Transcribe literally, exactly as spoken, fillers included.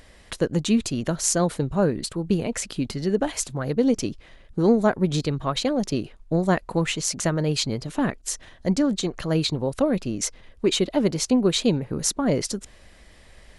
that the duty thus self-imposed will be executed to the best of my ability, with all that rigid impartiality, all that cautious examination into facts, and diligent collation of authorities, which should ever distinguish him who aspires to